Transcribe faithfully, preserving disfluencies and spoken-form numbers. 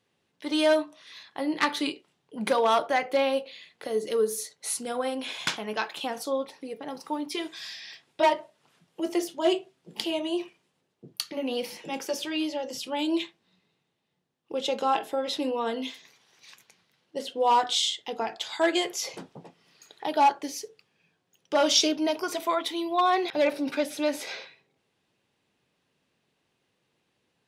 video. I didn't actually go out that day because it was snowing and it got canceled, the event I was going to. But with this white cami underneath, my accessories are this ring, which I got for Forever twenty-one. This watch I got at Target. I got this bow-shaped necklace at Forever twenty-one. I got it from Christmas.